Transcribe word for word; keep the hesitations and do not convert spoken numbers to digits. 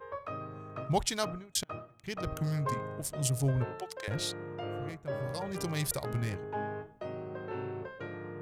Mocht je nou benieuwd zijn naar de GridLab community of onze volgende podcast, vergeet dan vooral niet om even te abonneren.